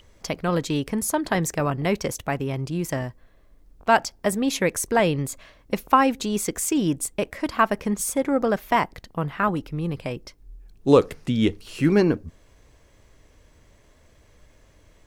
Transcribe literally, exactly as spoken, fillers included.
Technology can sometimes go unnoticed by the end user. But, as Misha explains, if five G succeeds, it could have a considerable effect on how we communicate. Look, the human